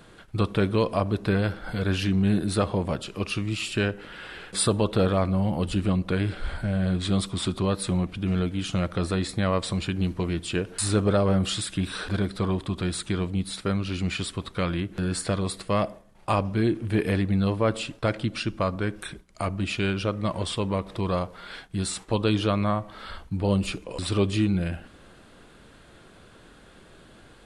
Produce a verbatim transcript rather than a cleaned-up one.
do tego, aby te reżimy zachować. Oczywiście w sobotę rano o dziewiątej w związku z sytuacją epidemiologiczną, jaka zaistniała w sąsiednim powiecie, zebrałem wszystkich dyrektorów tutaj z kierownictwem, żeśmy się spotkali, starostwa, aby wyeliminować taki przypadek, aby się żadna osoba, która jest podejrzana bądź z rodziny